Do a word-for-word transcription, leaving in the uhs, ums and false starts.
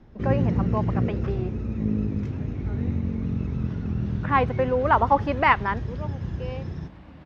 ก็ยังเห็นทำตัวปกติดีใครจะไปรู้หรอว่าเขาคิดแบบนั้น